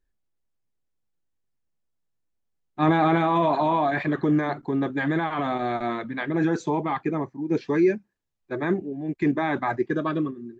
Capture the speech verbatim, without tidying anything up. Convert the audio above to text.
انا انا اه اه احنا كنا كنا بنعملها على بنعملها زي الصوابع كده، مفروده شويه. تمام. وممكن بقى بعد كده، بعد ما